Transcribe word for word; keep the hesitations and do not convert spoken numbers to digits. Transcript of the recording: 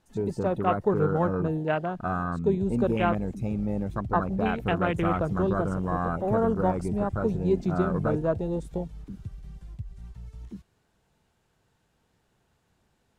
इस टाइप का आपको रिमोट मिल जाता है, इसको यूज करके आप अपनी M I T V control कर सकते हैं। तो ओवरऑल बॉक्स में आपको ये चीजें मिल जाती हैं दोस्तों।